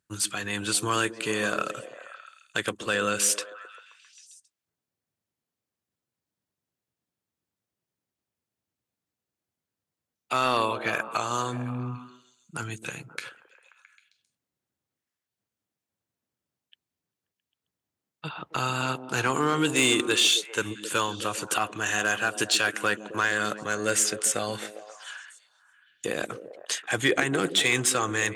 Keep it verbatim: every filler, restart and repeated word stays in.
It's by names. It's more like a uh, like a playlist. Oh, okay. Um, let me think. Uh, I don't remember the the, sh- the films off the top of my head. I'd have to check like my uh, my list itself. Yeah. Have you? I know Chainsaw Man